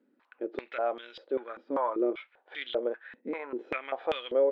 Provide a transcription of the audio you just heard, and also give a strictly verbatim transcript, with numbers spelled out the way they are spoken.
Ett sånt där med stora salar fyllda med ensamma föremål